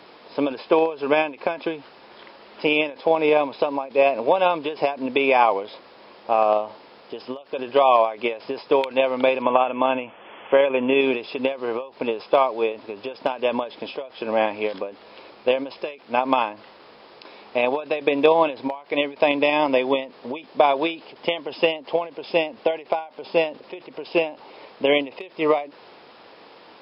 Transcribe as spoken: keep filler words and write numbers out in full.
some of the stores around the country, ten or twenty of them or something like that, and one of them just happened to be ours. Uh, just luck of the draw, I guess. This store never made them a lot of money. Fairly new. They should never have opened it to start with, because just not that much construction around here, but their mistake, not mine. And what they've been doing is marking everything down. They went week by week, ten percent, twenty percent, thirty-five percent, fifty percent. They're in the fifty right now.